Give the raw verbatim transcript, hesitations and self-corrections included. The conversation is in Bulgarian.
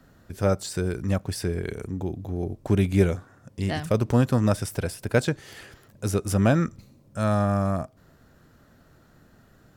това, че се, някой се го, го коригира. И, да. и това допълнително внася стрес. Така че за, за мен а,